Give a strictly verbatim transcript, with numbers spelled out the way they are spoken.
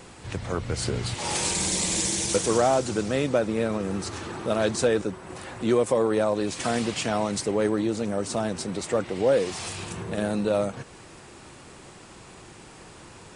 the purpose is. If the rods have been made by the aliens, then I'd say that the U F O reality is trying to challenge the way we're using our science in destructive ways. And uh,